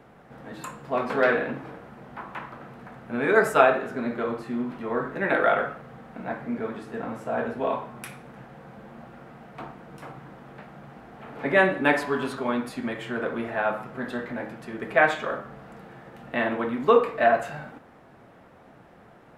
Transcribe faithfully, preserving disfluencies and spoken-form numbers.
It just plugs right in. And the other side is going to go to your internet router, and that can go just in on the side as well. Again, next we're just going to make sure that we have the printer connected to the cash drawer. And when you look at